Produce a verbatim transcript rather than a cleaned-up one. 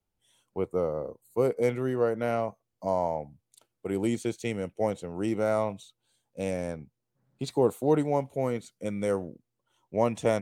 with a foot injury right now. Um, but he leads his team in points and rebounds, and he scored forty-one points in their one ten